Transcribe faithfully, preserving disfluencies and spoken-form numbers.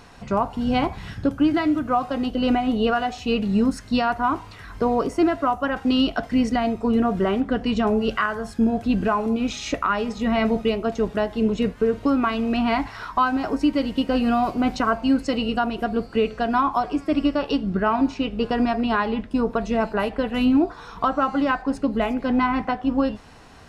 Draw की है। तो क्रीज लाइन को ड्रॉ करने के लिए मैंने ये वाला शेड यूज़ किया था। तो इससे मैं प्रॉपर अपनी क्रीज लाइन को यू नो ब्लेंड करती जाऊंगी। As a smoky brownish eyes जो है वो प्रियंका चोपड़ा की मुझे बिल्कुल माइंड में है, और मैं उसी तरीके का यू नो मैं चाहती हूँ उस तरीके का मेकअप लुक क्रिएट करना। और इस तरीके का एक ब्राउन शेड लेकर मैं अपनी आईलिड के ऊपर जो है अप्लाई कर रही हूँ, और प्रॉपर्ली आपको इसको ब्लेंड करना है ताकि वो एक